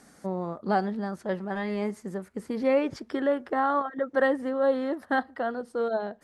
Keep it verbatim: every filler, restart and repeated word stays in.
O- Lá nos Lençóis Maranhenses, eu fiquei assim, gente, que legal, olha o Brasil aí marcando sua